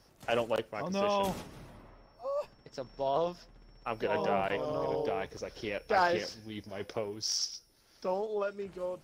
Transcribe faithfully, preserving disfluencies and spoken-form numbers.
I don't like my oh, position. No. It's above. I'm gonna oh, die. No. I'm gonna die because I can't. Guys, I can't leave my pose. Don't let me go